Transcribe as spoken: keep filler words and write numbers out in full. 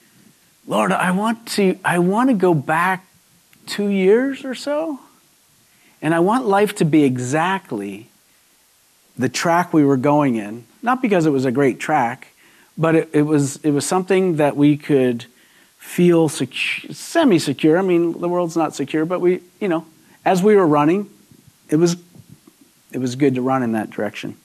Lord, I want to, I want to go back two years or so, and I want life to be exactly the track we were going in. Not because it was a great track, but it, it was it was something that we could feel secu- semi-secure. I mean, the world's not secure, but we, you know, as we were running, it was it was good to run in that direction.